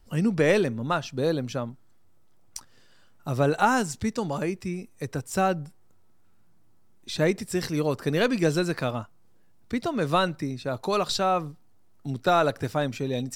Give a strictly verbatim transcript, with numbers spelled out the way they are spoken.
היינו בהלם, ממש בהלם שם. אבל אז פתאום ראיתי את הצד שהייתי צריך לראות. כנראה בגלל זה זה קרה. פתאום הבנתי שהכל עכשיו מוטל על הכתפיים שלי. אני